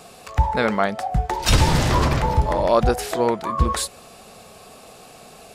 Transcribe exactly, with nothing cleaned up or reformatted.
Never mind. Oh, that float, it looks